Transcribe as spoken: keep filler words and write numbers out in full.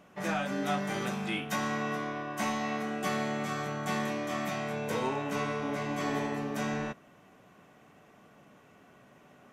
got nothing to D.